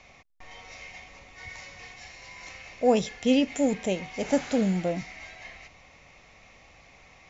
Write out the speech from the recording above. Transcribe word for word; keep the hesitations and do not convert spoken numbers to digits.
Ой, перепутай, это тумбы.